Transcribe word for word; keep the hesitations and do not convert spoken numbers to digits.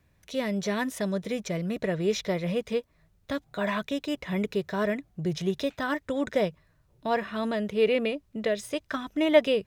कि अनजान समुद्री जल में प्रवेश कर रहे थे तब कड़ाके की ठंड के कारण बिजली के तार टूट गए और हम अंधेरे में डर से कांपने लगे।